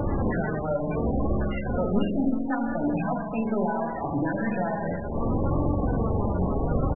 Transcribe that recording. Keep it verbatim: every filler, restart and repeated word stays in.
But we can do something to help people out of younger drivers.